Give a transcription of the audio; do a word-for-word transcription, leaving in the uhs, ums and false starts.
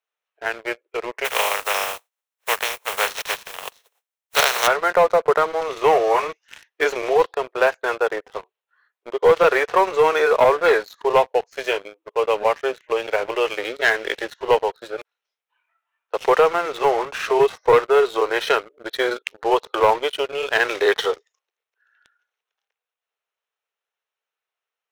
and with rooted or the floating vegetation also. The environment of the Potamon zone is more complex than the Erythron, because the Erythron zone is always full of oxygen because the water is flowing regularly and it is full of oxygen. The Potamon zone shows further zonation which is both longitudinal and lateral.